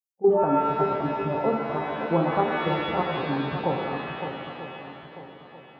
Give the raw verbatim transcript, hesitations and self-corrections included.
Kustannusosasto Oska vuonna kaksituhattakaksikymmentäkolme.